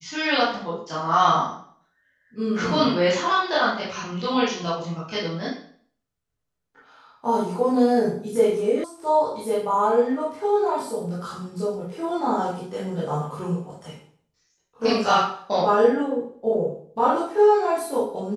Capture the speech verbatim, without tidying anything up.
미술 같은 거 있잖아. 음, 그건 음. 왜 사람들한테 감동을 준다고 생각해, 너는? 아, 이거는 이제 얘로서 이제 말로 표현할 수 없는 감정을 표현하기 때문에 나는 그런 것 같아. 그러니까 그러니까, 어, 말로, 어, 말로 표현할 수 없는